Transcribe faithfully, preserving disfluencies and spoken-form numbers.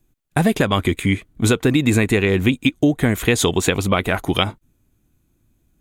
Avec la banque Q, vous obtenez des intérêts élevés et aucun frais sur vos services bancaires courants.